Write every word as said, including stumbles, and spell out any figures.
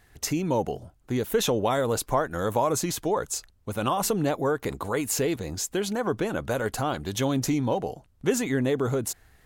T-Mobile, the official wireless partner of Odyssey Sports. With an awesome network and great savings, there's never been a better time to join T-Mobile. Visit your neighborhood's